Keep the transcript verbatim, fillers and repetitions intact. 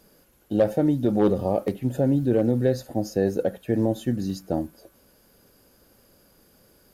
La famille de Baudras est une famille de la noblesse française actuellement subsistante.